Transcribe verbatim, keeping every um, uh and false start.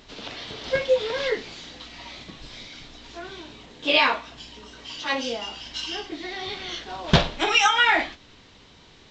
It freaking hurts. Get out. Try to get out. No, because you're going to hit your toe. And we are.